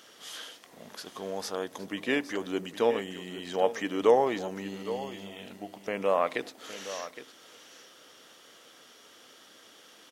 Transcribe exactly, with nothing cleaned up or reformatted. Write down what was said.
Donc ça commence à être compliqué. Puis au deux habitants, ils, ils ont appuyé dedans, ils ont mis beaucoup de peine dans la raquette.